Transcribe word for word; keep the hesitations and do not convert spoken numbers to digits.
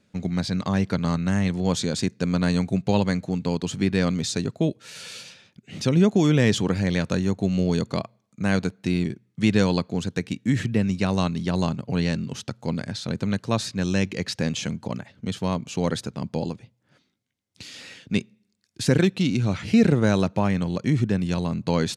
kun mä sen aikanaan näin vuosia sitten, mä näin jonkun polvenkuntoutusvideon, missä joku, se oli joku yleisurheilija tai joku muu, joka näytettiin videolla, kun se teki yhden jalan jalan ojennusta koneessa. Eli tämmöinen klassinen leg extension kone, missä vaan suoristetaan polvi. Niin se ryki ihan hirveällä painolla yhden jalan toista